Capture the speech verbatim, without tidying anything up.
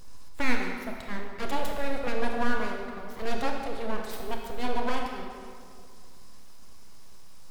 Fine, said Tom. I don't agree with my mother or my uncle, and I don't think you want to submit to being a white man.